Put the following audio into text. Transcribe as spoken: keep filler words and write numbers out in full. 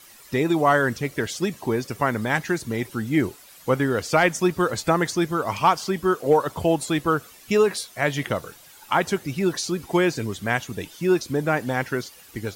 Daily Wire and take their sleep quiz to find a mattress made for you. Whether you're a side sleeper, a stomach sleeper, a hot sleeper, or a cold sleeper, Helix has you covered. I took the Helix sleep quiz and was matched with a Helix Midnight mattress because